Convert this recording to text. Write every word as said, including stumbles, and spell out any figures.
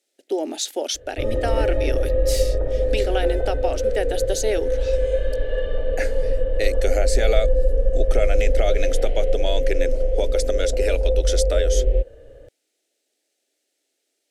Tuomas Forsberg, mitä arvioit? Minkälainen tapaus? Mitä tästä seuraa? Eiköhän siellä Ukraina niin traaginen kuin tapahtuma onkin, niin huokasta myöskin helpotuksesta, jos